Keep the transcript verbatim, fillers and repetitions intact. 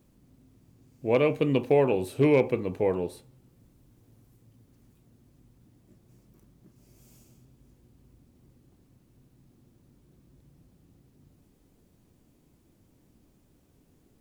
What opened the portals? Who opened the portals?